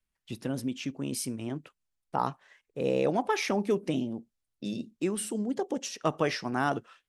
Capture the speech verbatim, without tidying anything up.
de transmitir conhecimento, tá? É uma paixão que eu tenho. E eu sou muito apa- apaixonado